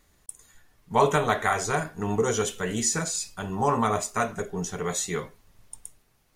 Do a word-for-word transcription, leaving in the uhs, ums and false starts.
Volten la casa nombroses pallisses en molt mal estat de conservació.